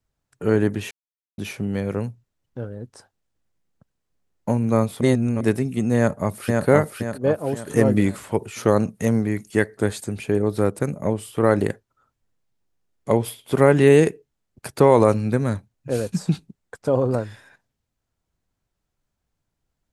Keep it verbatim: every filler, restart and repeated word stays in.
Öyle bir şey düşünmüyorum. Evet. Ondan sonra ne dedin? Güney Afrika, Afrika Ve en büyük Avustralya. fo- şu an en büyük yaklaştığım şey o zaten Avustralya. Avustralya'ya kıta olan değil mi? Evet. Kıta olan.